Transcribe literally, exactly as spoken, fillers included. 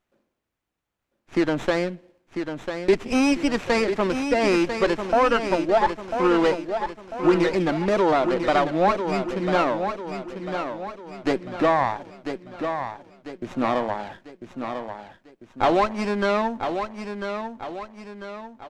See what I'm saying? See what I'm saying? It's easy to say it from a stage, but it's harder to walk through it when you're in the middle of it. But I want you to know that God, that God is not a liar. It's not a liar. I want you to know. I want you to know. I want you to know.